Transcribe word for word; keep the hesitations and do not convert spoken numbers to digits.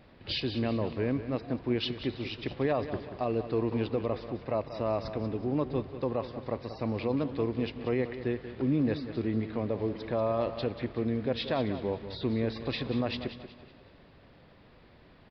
trzyzmianowym następuje szybkie zużycie pojazdów, ale to również dobra współpraca z Komendą Główną, to dobra współpraca z samorządem, to również projekty unijne, z którymi Komenda Wojewódzka czerpie pełnymi garściami, bo w sumie sto siedemnaście